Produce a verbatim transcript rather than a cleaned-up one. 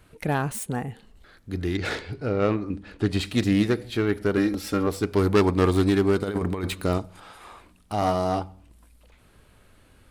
Krásné. Kdy? To je těžký říct, tak člověk tady se vlastně pohybuje od narození, nebo je tady od malička. A